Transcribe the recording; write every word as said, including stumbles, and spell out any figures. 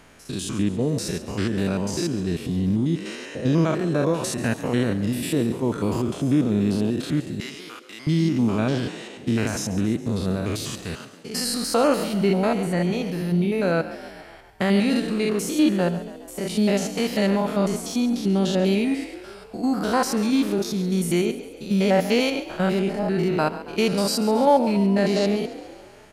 Suivant cette génération de défis inouïs, elle nous rappelle d'abord cet incroyable défi à l'époque retrouvé dans les maisons d'études et d'ouvrages et assemblés dans un abri sous terre. Et ce sous-sol, au fil des mois, des années, est devenu euh, un lieu de tous les possibles. Cette université finalement clandestine qu'ils n'ont jamais eue, où grâce aux livres qu'ils lisaient, il y avait un véritable débat. Et dans ce moment où ils n'avaient jamais